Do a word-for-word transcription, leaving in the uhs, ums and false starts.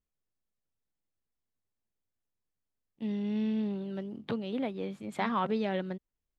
Ừm, mình tôi nghĩ là về xã hội bây giờ là mình